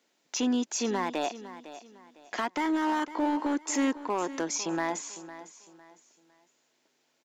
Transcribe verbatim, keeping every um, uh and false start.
いちにちまで片側交互通行とします。